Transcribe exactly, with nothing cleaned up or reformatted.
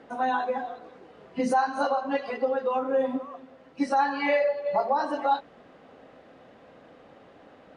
समय आ गया, किसान सब अपने खेतों में दौड़ रहे हैं। किसान ये भगवान से